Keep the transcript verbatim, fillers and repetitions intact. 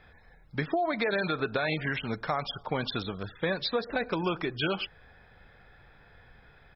Before we get into the dangers and the consequences of offense, let's take a look at just